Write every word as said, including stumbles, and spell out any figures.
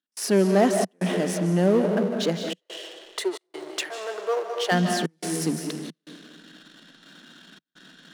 Sir Leicester has no objection to an interminable chancery suit